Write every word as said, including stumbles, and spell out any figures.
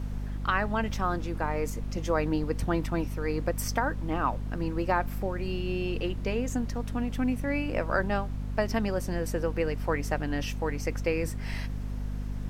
I want to challenge you guys to join me with twenty twenty-three, but start now. I mean, we got forty-eight days until twenty twenty-three, or no, by the time you listen to this, it'll be like forty-seven-ish, forty-six days.